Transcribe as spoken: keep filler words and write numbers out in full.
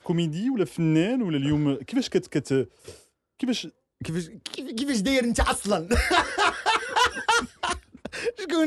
كوميدي ولا فنان ولا اليوم كيفاش كت كت كيفاش كيفاش كيفاش داير انت اصلا؟ شكون